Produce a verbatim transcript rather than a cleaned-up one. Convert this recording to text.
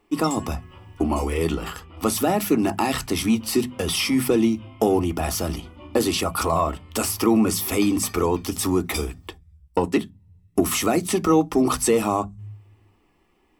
Gaben. Und mal ehrlich, was wäre für einen echten Schweizer ein Schüffeli ohne Bäseli? Es ist ja klar, dass darum ein feines Brot dazugehört. Oder? Auf schweizerbrot punkt c h